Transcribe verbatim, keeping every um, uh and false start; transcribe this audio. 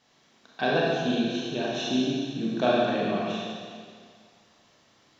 I like Hiyashi Chuka very much